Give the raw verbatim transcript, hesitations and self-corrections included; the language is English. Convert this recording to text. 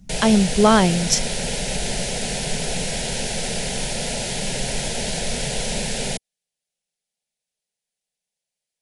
I am blind.